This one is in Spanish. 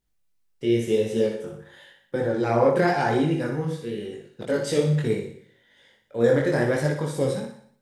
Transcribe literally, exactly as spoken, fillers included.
Sí, sí, es cierto. Bueno, la otra, ahí, digamos, eh, la otra opción que obviamente también va a ser costosa,